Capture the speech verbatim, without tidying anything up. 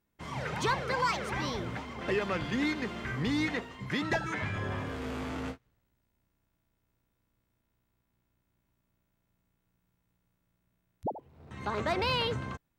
Jump to light speed. I am a lean, mean Vindaloo. Fine by me.